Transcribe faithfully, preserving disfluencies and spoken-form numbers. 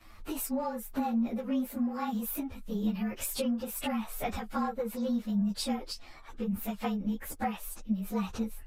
This was, then, the reason why his sympathy in her extreme distress at her father's leaving the church had been so faintly expressed in his letters.